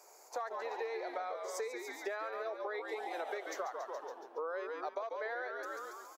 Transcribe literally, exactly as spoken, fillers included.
Talking to you today about safe downhill braking in a big truck. We're in above Merritt.